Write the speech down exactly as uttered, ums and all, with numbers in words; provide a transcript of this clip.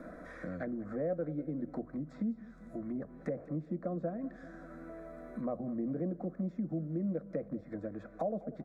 Ja. En hoe verder je in de cognitie, hoe meer technisch je kan zijn. Maar hoe minder in de cognitie, hoe minder technisch je kan zijn. Dus alles wat je